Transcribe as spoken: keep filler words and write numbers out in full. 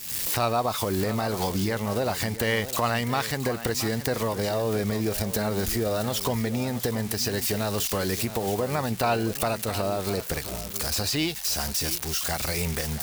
bajo el lema "El gobierno de la gente", con la imagen del presidente rodeado de medio centenar de ciudadanos convenientemente seleccionados por el equipo gubernamental para trasladarle preguntas. Así, Sánchez busca reinventar